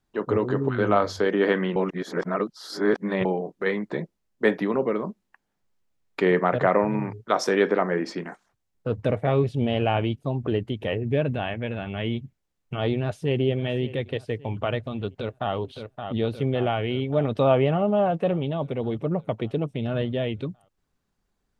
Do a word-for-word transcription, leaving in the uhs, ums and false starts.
Yo creo que fue de la Oh, serie Geminolis Neo veinte, veintiuno, perdón, que Doctor marcaron House. las series de la medicina. Doctor House me la vi completica. Es verdad, es verdad. No hay, no hay una serie médica que se compare con Doctor House. Yo sí me la vi. Bueno, todavía no me la he terminado, pero voy por los capítulos finales ya. ¿Y tú?